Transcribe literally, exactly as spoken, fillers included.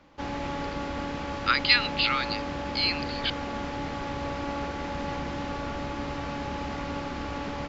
Агент Джонни Инглиш.